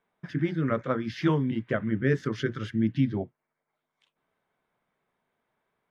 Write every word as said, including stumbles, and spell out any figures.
recibido una tradición y que a mi vez os he transmitido.